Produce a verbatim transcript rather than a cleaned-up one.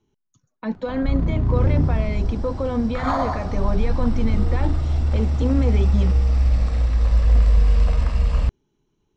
Actualmente corre para el equipo colombiano de categoría Continental el Team Medellín.